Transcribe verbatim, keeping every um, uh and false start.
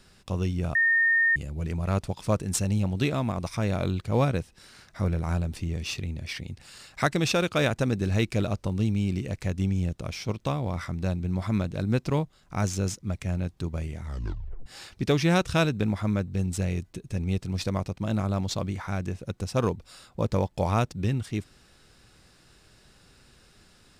قضية والإمارات وقفات إنسانية مضيئة مع ضحايا الكوارث حول العالم في عشرين عشرين. حاكم الشارقة يعتمد الهيكل التنظيمي لأكاديمية الشرطة، وحمدان بن محمد المترو عزز مكانة دبي عام. بتوجيهات خالد بن محمد بن زايد تنمية المجتمع تطمئن على مصابي حادث التسرب، وتوقعات بانخفاض